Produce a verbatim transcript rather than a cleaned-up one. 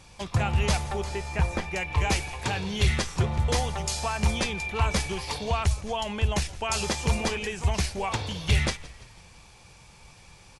En carré à côté de Cassigaga et de Cagné, le haut du panier, une place de choix. Quoi, on mélange pas le saumon et les anchois.